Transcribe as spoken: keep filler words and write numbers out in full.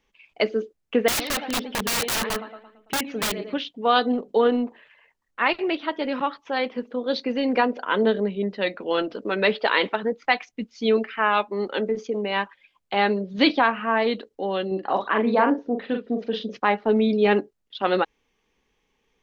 Es ist gesellschaftlich gesehen einfach viel zu wenig gepusht worden und eigentlich hat ja die Hochzeit historisch gesehen einen ganz anderen Hintergrund. Man möchte einfach eine Zwecksbeziehung haben, ein bisschen mehr ähm, Sicherheit und auch Allianzen knüpfen zwischen zwei Familien. Schauen wir mal